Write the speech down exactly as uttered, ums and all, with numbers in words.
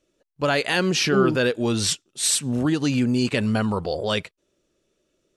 but I am sure Ooh. that it was really unique and memorable. Like,